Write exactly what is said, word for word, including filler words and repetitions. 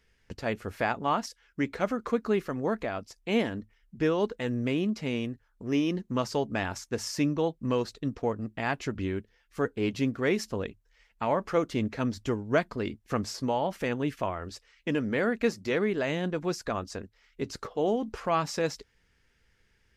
Appetite for fat loss, recover quickly from workouts, and build and maintain lean muscle mass, the single most important attribute for aging gracefully. Our protein comes directly from small family farms in America's dairy land of Wisconsin. It's cold processed